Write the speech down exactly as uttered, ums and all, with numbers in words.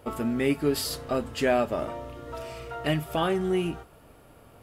of the makers of Java. And finally,